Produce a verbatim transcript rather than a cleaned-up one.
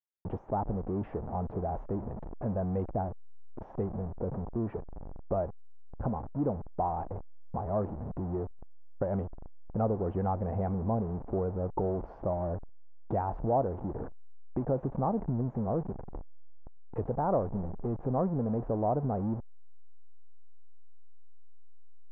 just slap a negation onto that statement and then make that statement the conclusion. But come on, you don't buy my argument, do you? Right? I mean, in other words, you're not going to hand me money for the Gold Star gas water heater because it's not a convincing argument. It's a bad argument. It's an argument that makes a lot of naive